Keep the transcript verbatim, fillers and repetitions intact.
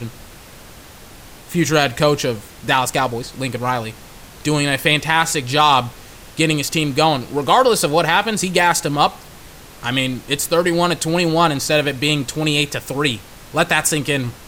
future head coach of Dallas Cowboys, Lincoln Riley, doing a fantastic job getting his team going. Regardless of what happens, he gassed him up. I mean, it's thirty-one to twenty-one instead of it being twenty-eight to three. Let that sink in